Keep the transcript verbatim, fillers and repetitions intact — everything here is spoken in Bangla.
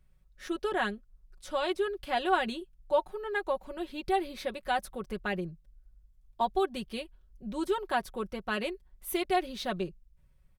সুতরাং, ছয়জন খেলোয়াড়ই কখনও না কখনও হিটার হিসাবে কাজ করতে পারেন, অপরদিকে দুজন কাজ করতে পারেন সেটার হিসাবে।